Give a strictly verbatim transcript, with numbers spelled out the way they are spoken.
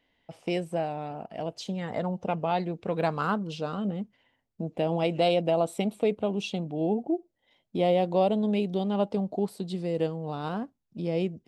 fez a, ela tinha, era um trabalho programado já, né? Então a ideia dela sempre foi para Luxemburgo, e aí agora no meio do ano ela tem um curso de verão lá, e aí